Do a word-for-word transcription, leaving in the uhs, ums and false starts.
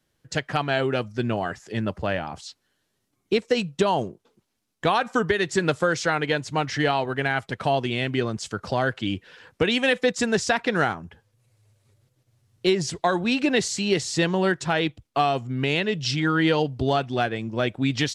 to come out of the North in the playoffs. If they don't, God forbid it's in the first round against Montreal, we're going to have to call the ambulance for Clarkey. But even if it's in the second round, is are we going to see a similar type of managerial bloodletting like we just